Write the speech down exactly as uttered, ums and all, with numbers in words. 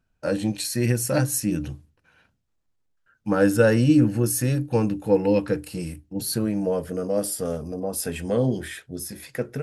a gente ser ressarcido. Mas aí você, quando coloca aqui o seu imóvel na nossa, nas nossas mãos, você fica